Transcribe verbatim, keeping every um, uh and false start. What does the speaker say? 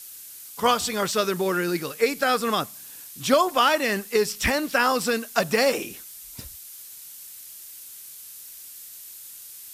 crossing our southern border illegally. eight thousand a month. Joe Biden is ten thousand a day.